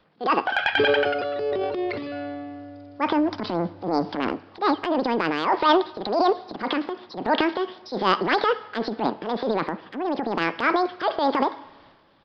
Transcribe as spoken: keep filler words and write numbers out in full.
Who does it? Welcome to Pottering with me, Tom Allen. Today, I'm going to be joined by my old friend. She's a comedian, she's a podcaster, she's a broadcaster, she's a writer, and she's brilliant. Her name's Susie Russell. And we're going to be talking about gardening, her experience of it,